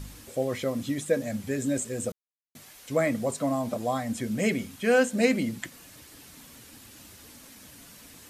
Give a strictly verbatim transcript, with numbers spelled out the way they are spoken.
Fuller Show in Houston, and business is a... Dwayne, what's going on with the Lions who maybe, just maybe...